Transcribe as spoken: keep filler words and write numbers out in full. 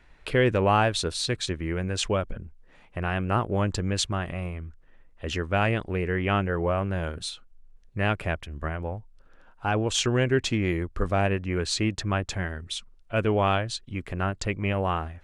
carry the lives of six of you in this weapon, and I am not one to miss my aim, as your valiant leader yonder well knows. Now, Captain Bramble, I will surrender to you, provided you accede to my terms. Otherwise, you cannot take me alive.